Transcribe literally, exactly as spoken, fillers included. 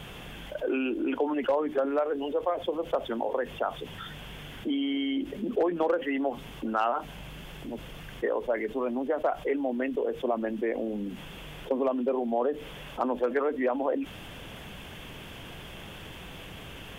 el, el comunicado oficial de la renuncia para su aceptación o rechazo. Y hoy no recibimos nada, no, que, o sea que su renuncia hasta el momento es solamente un, son solamente rumores, a no ser que recibamos el